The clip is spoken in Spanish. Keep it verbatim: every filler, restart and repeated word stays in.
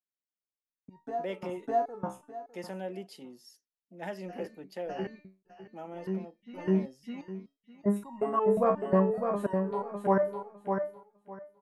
Ve que, ¿qué son las lichis? Nada, siempre he escuchado. Más o menos como, como es. Es como una uva, una uva, o sea, una uva fuerte, fuerte, fuerte.